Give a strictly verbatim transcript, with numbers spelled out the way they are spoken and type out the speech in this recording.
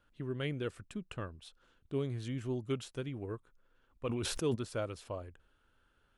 He remained there for two terms, doing his usual good steady work, but was still dissatisfied.